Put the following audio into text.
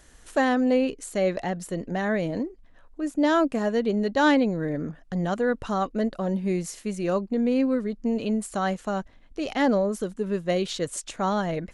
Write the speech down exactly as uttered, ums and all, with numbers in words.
Family, save absent Marion, was now gathered in the dining room, another apartment on whose physiognomy were written in cipher the annals of the vivacious tribe.